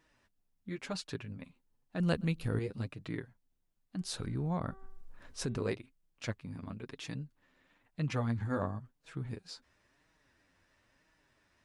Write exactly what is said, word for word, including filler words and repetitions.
You trusted in me, and let me carry it like a deer. And so you are, said the lady, chucking him under the chin, and drawing her arm through his.